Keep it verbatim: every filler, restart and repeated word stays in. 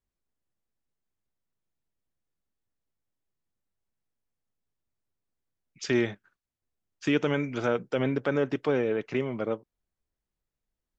Sí, sí, yo también, o sea, también depende del tipo de, de crimen, ¿verdad?